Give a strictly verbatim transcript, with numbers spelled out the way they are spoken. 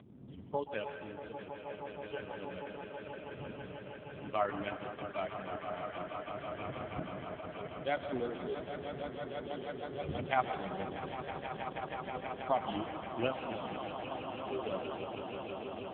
protest environmental factors. Absolutely. What's happening? Probably less than